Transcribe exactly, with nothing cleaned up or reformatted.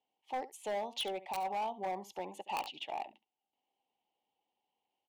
Fort Sill, Chiricahua, Warm Springs Apache Tribe.